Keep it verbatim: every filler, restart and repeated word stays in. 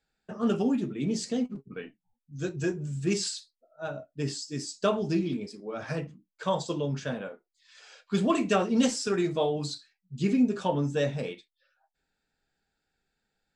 unavoidably, inescapably, the, the, this, uh, this, this double dealing, as it were, had cast a long shadow. Because what it does, it necessarily involves giving the Commons their head.